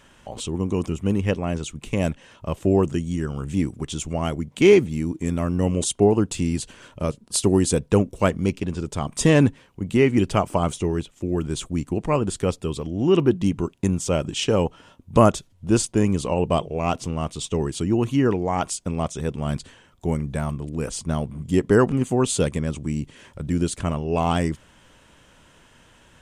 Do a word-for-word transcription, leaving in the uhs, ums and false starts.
So we're going to go through as many headlines as we can uh, for the year in review, which is why we gave you in our normal spoiler tease uh, stories that don't quite make it into the top ten. We gave you the top five stories for this week. We'll probably discuss those a little bit deeper inside the show, but this thing is all about lots and lots of stories. So you'll hear lots and lots of headlines going down the list. Now, get bear with me for a second as we uh, do this kind of live